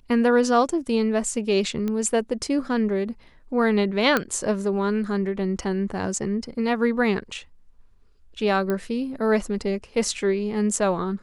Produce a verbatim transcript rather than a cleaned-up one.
and the result of the investigation was that the two hundred were in advance of the one hundred ten thousand in every branch: geography, arithmetic, history, and so on.